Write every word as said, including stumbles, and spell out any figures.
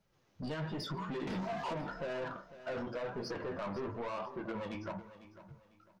Bien qu'essoufflé, Combeferre ajouta que c'était un devoir de donner l'exemple.